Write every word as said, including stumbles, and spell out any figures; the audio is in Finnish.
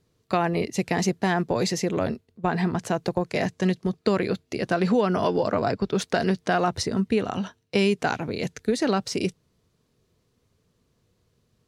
niin se käänsi pään pois ja silloin vanhemmat saattoi kokea, että nyt mut torjuttiin ja tämä oli huonoa vuorovaikutusta ja nyt tämä lapsi on pilalla. Ei tarvitse, että kyllä se lapsi